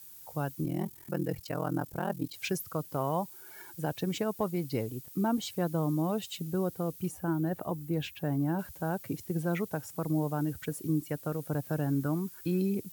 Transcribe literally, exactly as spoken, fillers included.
Dokładnie. Będę chciała naprawić wszystko to, za czym się opowiedzieli. Mam świadomość, było to opisane w obwieszczeniach, tak, i w tych zarzutach sformułowanych przez inicjatorów referendum i